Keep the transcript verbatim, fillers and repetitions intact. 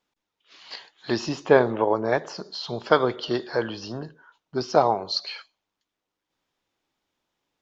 Les systèmes Voronezh sont fabriqués à l'usine de Saransk.